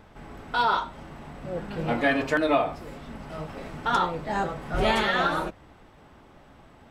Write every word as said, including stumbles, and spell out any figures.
Up. Okay. I'm going to turn it off. Okay. Up. Up. Down.